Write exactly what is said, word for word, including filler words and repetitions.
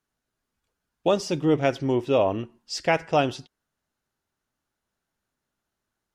Once the group has moved on, Scat climbs a